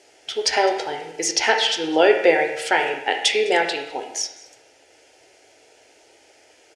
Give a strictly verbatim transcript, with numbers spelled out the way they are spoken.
tailplane is attached to the load-bearing frame at two mounting points.